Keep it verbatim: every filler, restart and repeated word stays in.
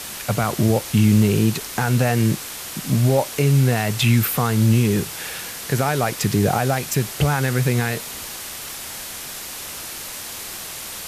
about what you need, and then what in there do you find new? Because I like to do that. I like to plan everything I